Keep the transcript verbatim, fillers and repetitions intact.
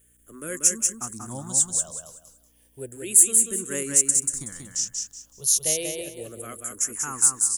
a merchant of enormous wealth, who had recently been raised to the peerage, was staying at one of our country houses.